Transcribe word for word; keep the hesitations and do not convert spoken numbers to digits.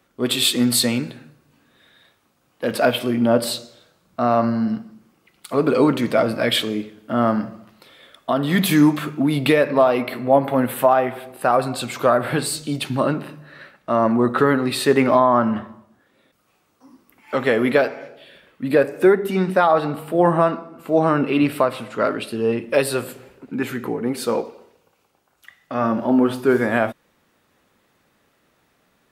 which is insane. That's absolutely nuts. Um, a little bit over two thousand actually. Um, on YouTube, we get like one point five thousand subscribers each month. Um, we're currently sitting on. Okay, we got we got thirteen thousand four hundred eighty-five subscribers today as of this recording. So um, almost thirteen and a half.